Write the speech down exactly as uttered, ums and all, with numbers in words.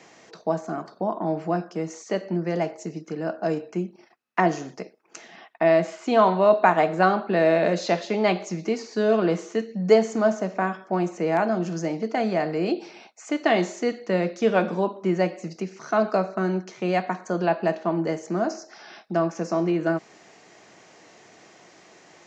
trois cent trois, on voit que cette nouvelle activité-là a été ajoutée. Euh, si on va, par exemple, euh, chercher une activité sur le site desmosfr point c a, donc je vous invite à y aller. C'est un site euh, qui regroupe des activités francophones créées à partir de la plateforme Desmos. Donc, ce sont des